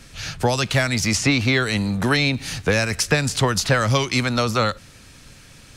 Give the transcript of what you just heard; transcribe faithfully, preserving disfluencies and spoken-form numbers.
For all the counties you see here in green, that extends towards Terre Haute, even those that are